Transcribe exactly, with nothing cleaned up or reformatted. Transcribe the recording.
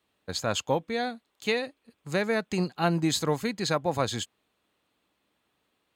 στα Σκόπια και βέβαια την αντιστροφή της απόφασης